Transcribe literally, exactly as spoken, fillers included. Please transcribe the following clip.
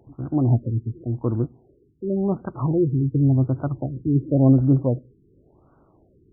মনে হয় চেষ্টা করবে এবং একটা ভালোই হয়েছে তারপর অনেকদিন পর